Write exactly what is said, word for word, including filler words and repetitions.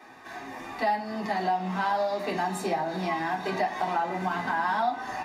Dan dalam hal finansialnya tidak terlalu mahal.